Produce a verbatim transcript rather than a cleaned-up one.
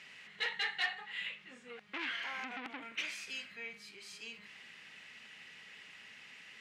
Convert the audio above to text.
Kasi, um, your secrets, your secrets.